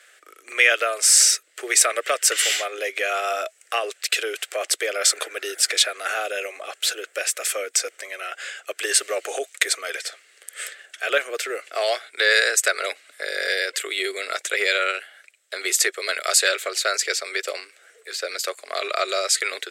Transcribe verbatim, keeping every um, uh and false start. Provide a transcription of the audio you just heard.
Medans på vissa andra platser får man lägga allt krut på att spelare som kommer dit ska känna här är de absolut bästa förutsättningarna att bli så bra på hockey som möjligt. Eller vad tror du? Ja, det stämmer nog. Jag tror Djurgården attraherar en viss typ av människor, alltså i alla fall svenskar som vet om just det med Stockholm. Alla, alla skulle nog inte